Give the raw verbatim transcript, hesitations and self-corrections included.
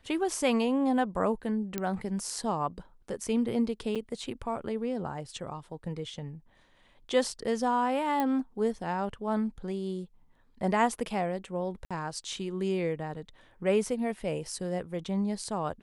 She was singing in a broken, drunken sob that seemed to indicate that she partly realized her awful condition. "Just as I am, without one plea." And as the carriage rolled past, she leered at it, raising her face so that Virginia saw it